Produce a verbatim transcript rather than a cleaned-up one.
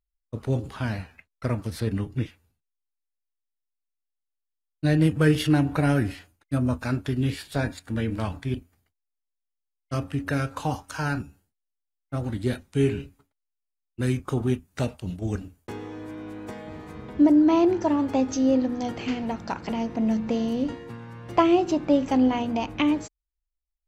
កំពង់ផែក្រុងបរសេនុនេះថ្ងៃនេះបីឆ្នាំក្រោយខ្ញុំមកកាន់ទីនេះសាច់ថ្មីម្ដងទៀតតពីការខកខានក្នុងរយៈពេលនៃ កូវីដ ដប់ប្រាំបួន មិនមែនគ្រាន់តែជាលំនៅឋានដ៏កក់ក្ដៅប៉ុណ្ណោះទេតែជាទីកន្លែងដែលអាច